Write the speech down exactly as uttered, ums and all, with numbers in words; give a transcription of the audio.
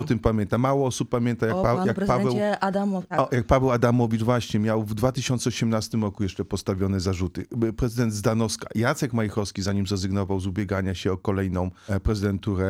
o tym pamięta. Mało osób pamięta, jak, o, pa, jak, Paweł, Adamo, tak. o, jak Paweł Adamowicz właśnie miał w dwa tysiące osiemnastym roku jeszcze postawione zarzuty. Prezydent Zdanowska, Jacek Majchrowski, zanim zrezygnował z ubiegania się o kolejną prezydenturę